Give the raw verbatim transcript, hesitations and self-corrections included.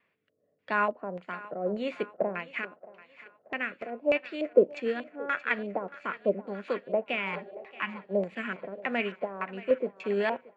เก้าพันสามร้อยยี่สิบ รายค่ะขณะประเทศที่ติดเชื้อห้าอันดับสะสมสูงสุดได้แก่อันดับหนึ่งสหรัฐอเมริกามีผู้ติดเชื้อ